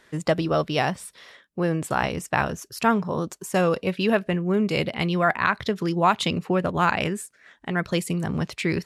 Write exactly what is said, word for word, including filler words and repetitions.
is W L V S, Wounds, Lies, Vows, Strongholds. So if you have been wounded and you are actively watching for the lies and replacing them with truth,